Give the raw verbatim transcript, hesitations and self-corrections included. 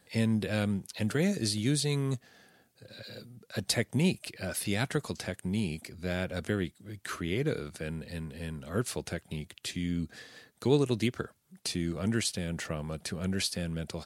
And um, Andrea is using uh, a technique, a theatrical technique, that a very creative and, and, and artful technique to go a little deeper, to understand trauma, to understand mental